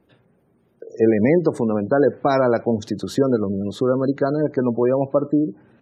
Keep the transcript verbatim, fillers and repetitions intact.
elementos fundamentales para la constitución de la Unión Suramericana es que no podíamos partir